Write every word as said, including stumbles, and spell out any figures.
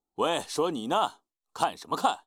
喂，说你呢，看什么看？